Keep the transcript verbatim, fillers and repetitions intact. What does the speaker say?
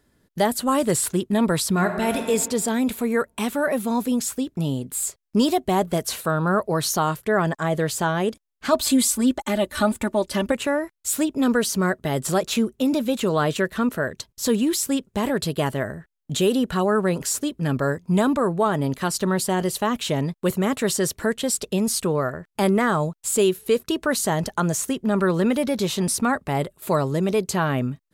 That's why the Sleep Number Smart Bed is designed for your ever-evolving sleep needs. Need a bed that's firmer or softer on either side? Helps you sleep at a comfortable temperature? Sleep Number Smart Beds let you individualize your comfort, so you sleep better together. J D Power ranks Sleep Number number one in customer satisfaction with mattresses purchased in-store. And now, save fifty percent on the Sleep Number Limited Edition Smart Bed for a limited time.